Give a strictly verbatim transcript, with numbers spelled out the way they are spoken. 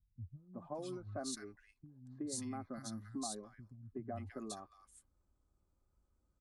The whole assembly, seeing Mazarin smile, began to laugh.